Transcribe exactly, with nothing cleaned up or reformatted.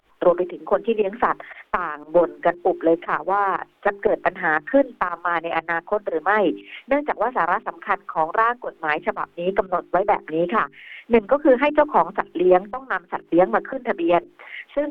รวมไปถึงคนที่เลี้ยงสัตว์ต่างบ่นกันปุบเลยค่ะว่าจะเกิดปัญหาขึ้นตามมาในอนาคตหรือไม่เนื่องจากว่าสาระสำคัญของร่างกฎหมายฉบับนี้กำหนดไว้แบบนี้ค่ะหนึ่งก็คือให้เจ้าของสัตว์เลี้ยงต้องนำสัตว์เลี้ยงมาขึ้นทะเบียนซึ่ง